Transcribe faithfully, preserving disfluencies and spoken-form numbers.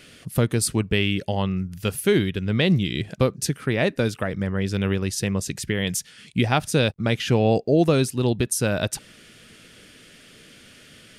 focus would be on the food and the menu. But to create those great memories and a really seamless experience, you have to make sure all those little bits are, are t-